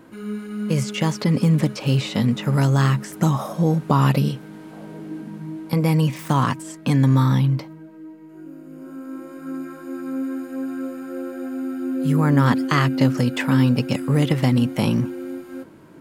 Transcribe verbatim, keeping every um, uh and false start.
is just an invitation to relax the whole body and any thoughts in the mind. You are not actively trying to get rid of anything.